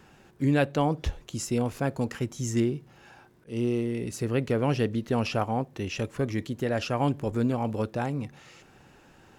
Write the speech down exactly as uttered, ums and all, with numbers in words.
Une attente qui s'est enfin concrétisée. Et c'est vrai qu'avant, j'habitais en Charente et chaque fois que je quittais la Charente pour venir en Bretagne,